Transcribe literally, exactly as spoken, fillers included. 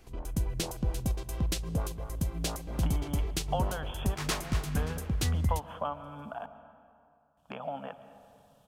The ownership, the people from, uh, they own it.